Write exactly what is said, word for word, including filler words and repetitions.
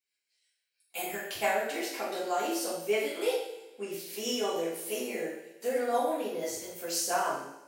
And her characters come to life so vividly, we feel their fear, their loneliness, and for some,